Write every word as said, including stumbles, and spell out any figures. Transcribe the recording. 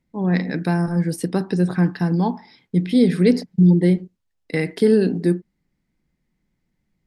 Ouais, bah, je sais pas, peut-être un calmant. Et puis, je voulais te demander, euh, quel, de